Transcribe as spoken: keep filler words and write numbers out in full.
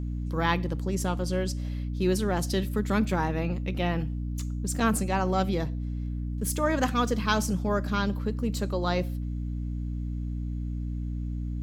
bragged to the police officers he was arrested for drunk driving. Again, Wisconsin, gotta love you. The story of the haunted house in Horicon quickly took a life